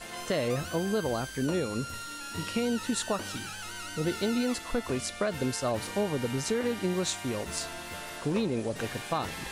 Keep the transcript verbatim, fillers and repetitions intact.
Day, a little after noon, he came to Squawky, where the Indians quickly spread themselves over the deserted English fields, gleaning what they could find.